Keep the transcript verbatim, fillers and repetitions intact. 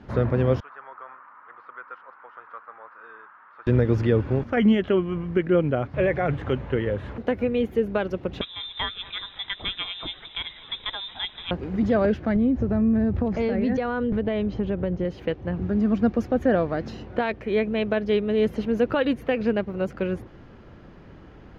Ponieważ ludzie mogą jakby sobie też odpocząć czasem od y, codziennego zgiełku. Fajnie to wygląda, elegancko to jest. Takie miejsce jest bardzo potrzebne. Widziała już Pani, co tam powstaje? Widziałam, wydaje mi się, że będzie świetne. Będzie można pospacerować. Tak, jak najbardziej. My jesteśmy z okolic, także na pewno skorzystamy.